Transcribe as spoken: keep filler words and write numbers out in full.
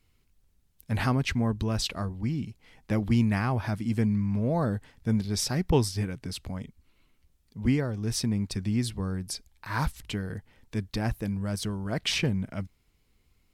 And how much more blessed are we that we now have even more than the disciples did at this point. We are listening to these words after the death and resurrection of